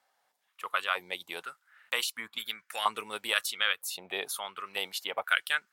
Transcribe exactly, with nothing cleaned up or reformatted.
Çok acayibime gidiyordu. beş büyük ligin puan durumunu bir açayım. Evet, şimdi son durum neymiş diye bakarken